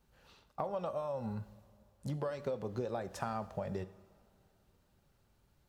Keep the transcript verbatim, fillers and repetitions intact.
I want to, um, you bring up a good like time point that